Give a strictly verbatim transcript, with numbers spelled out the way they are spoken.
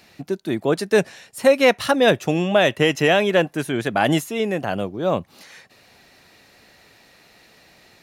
뜻도 있고 어쨌든 세계 파멸, 종말, 대재앙이란 뜻으로 요새 많이 쓰이는 단어고요.